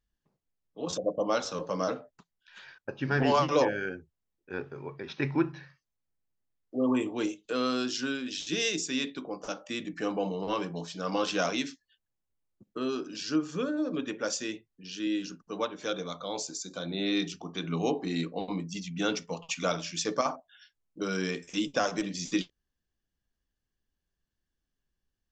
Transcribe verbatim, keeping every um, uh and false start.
Oh, ça va pas mal, ça va pas mal. Ah, tu m'avais Bon, dit alors, que... euh, ouais, je t'écoute. oui, oui, oui. Euh, je, j'ai essayé de te contacter depuis un bon moment, mais bon, finalement, j'y arrive. Euh, je veux me déplacer. J'ai, je prévois de faire des vacances cette année du côté de l'Europe et on me dit du bien du Portugal. Je sais pas. Euh, et il t'est arrivé de visiter